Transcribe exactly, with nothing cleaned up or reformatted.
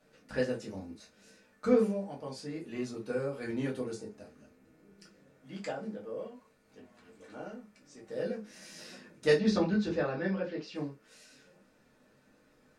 très attirante. Que vont en penser les auteurs réunis autour de cette table? Likan, d'abord, c'est elle, qui a dû sans doute se faire la même réflexion